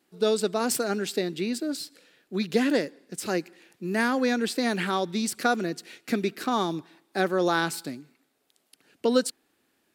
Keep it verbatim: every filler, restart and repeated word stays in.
Those of us that understand Jesus, we get it. It's like now we understand how these covenants can become everlasting. But let's